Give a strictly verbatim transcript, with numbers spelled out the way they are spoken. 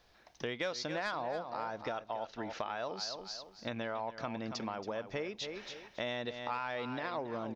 There you go. So now I've got all three files, and they're all coming into my web page. And if I now run